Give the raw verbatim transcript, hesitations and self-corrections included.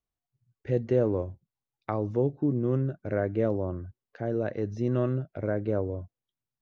Pedelo: alvoku nun Ragelon, kaj la edzinon Ragelo.